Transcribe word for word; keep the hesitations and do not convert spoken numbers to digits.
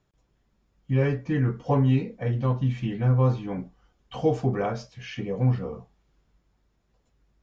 Il a été le premier à identifier l'invasion trophoblaste chez les rongeurs.